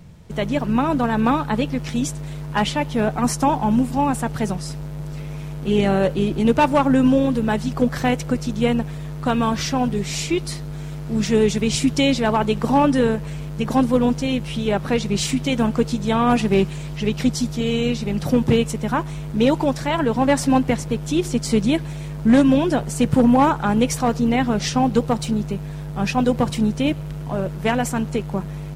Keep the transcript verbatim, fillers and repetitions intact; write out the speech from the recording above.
C'est-à-dire main dans la main avec le Christ, à chaque instant en m'ouvrant à sa présence. Et, euh, et, et ne pas voir le monde, ma vie concrète, quotidienne, comme un champ de chute, où je, je vais chuter, je vais avoir des grandes, des grandes volontés, et puis après je vais chuter dans le quotidien, je vais, je vais critiquer, je vais me tromper, et cetera. Mais au contraire, le renversement de perspective, c'est de se dire, le monde, c'est pour moi un extraordinaire champ d'opportunités. Un champ d'opportunités euh, vers la sainteté, quoi.